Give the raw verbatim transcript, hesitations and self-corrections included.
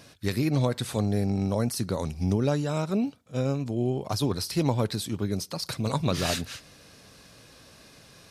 Wir reden heute von den neunziger und Nuller Jahren, äh, wo, ach so, das Thema heute ist übrigens, das kann man auch mal sagen.